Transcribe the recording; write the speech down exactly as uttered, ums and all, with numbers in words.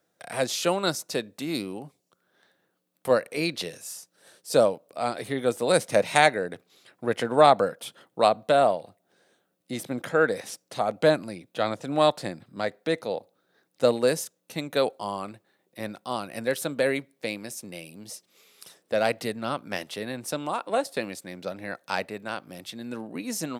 has shown us to do for ages. So uh, here goes the list. Ted Haggard, Richard Roberts, Rob Bell, Eastman Curtis, Todd Bentley, Jonathan Welton, Mike Bickle. The list can go on and on. And there's some very famous names that I did not mention and some lot less famous names on here I did not mention. And the reason